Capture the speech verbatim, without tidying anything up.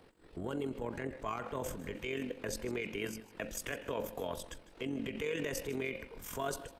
One important part of detailed estimate is abstract of cost. In detailed estimate, first